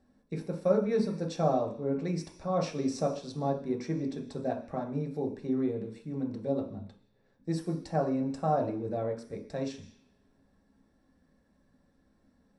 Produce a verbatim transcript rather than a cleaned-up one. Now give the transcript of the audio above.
If the phobias of the child were at least partially such as might be attributed to that primeval period of human development, this would tally entirely with our expectation.